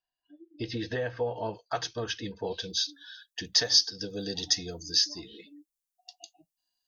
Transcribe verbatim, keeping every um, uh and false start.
It is therefore of utmost importance to test the validity of this theory.